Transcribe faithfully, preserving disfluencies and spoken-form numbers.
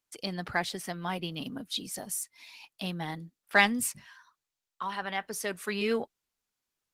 in the precious and mighty name of Jesus. Amen. Friends, I'll have an episode for you